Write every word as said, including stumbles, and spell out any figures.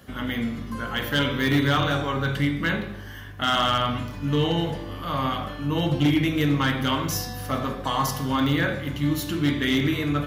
I mean, I felt very well about the treatment. Um, no, uh, no bleeding in my gums for the past one year. It used to be daily in the